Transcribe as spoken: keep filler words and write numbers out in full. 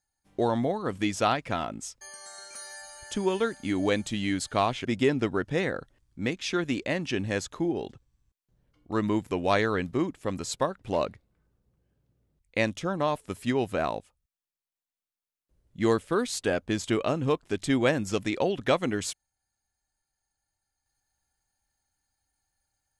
or more of these icons. To alert you when to use caution, begin the repair, make sure the engine has cooled. Remove the wire and boot from the spark plug, and turn off the fuel valve. Your first step is to unhook the two ends of the old governor